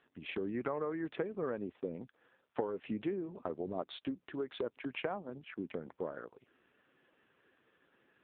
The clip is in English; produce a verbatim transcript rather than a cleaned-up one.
Be sure you don't owe your tailor anything, for if you do, I will not stoop to accept your challenge, returned Brierly.